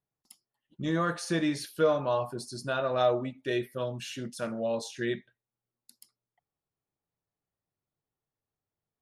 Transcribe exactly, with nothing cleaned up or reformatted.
New York City's film office does not allow weekday film shoots on Wall Street.